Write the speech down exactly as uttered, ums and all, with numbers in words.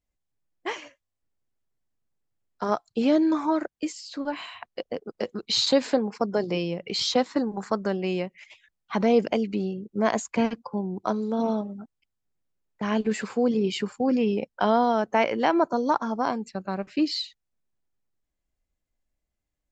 اه يا نهار اسوح. الشيف المفضل ليا، الشيف المفضل ليا. حبايب قلبي ما أزكاكم الله. تعالوا شوفولي شوفولي اه تع... لا ما طلقها بقى، انت ما تعرفيش.